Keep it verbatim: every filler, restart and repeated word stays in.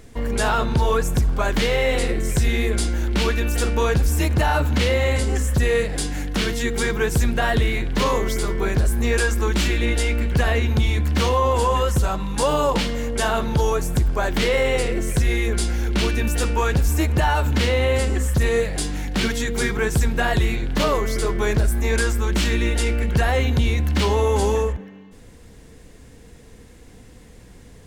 К нам мостик повесим, будем с тобой навсегда вместе. Ключик выбросим далеко, чтобы нас не разлучили никогда и никто. Замок на мостик повесим, будем с тобой навсегда вместе. Ключик выбросим далеко, чтобы нас не разлучили никогда и никто.